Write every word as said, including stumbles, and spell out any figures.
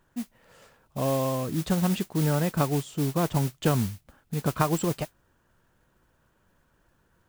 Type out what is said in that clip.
어, 이천삼십구 년에 가구 수가 정점, 그러니까 가구 수가